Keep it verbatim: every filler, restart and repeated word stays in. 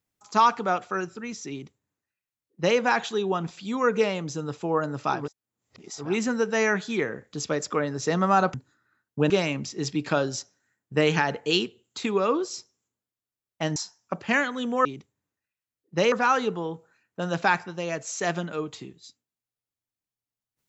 to talk about for a three seed, they've actually won fewer games than the four and the five. The reason that they are here, despite scoring the same amount of win games, is because they had eight two ohs and apparently more. They are valuable than the fact that they had seven oh twos.